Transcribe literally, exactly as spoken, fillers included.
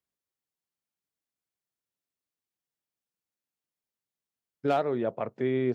Claro, y aparte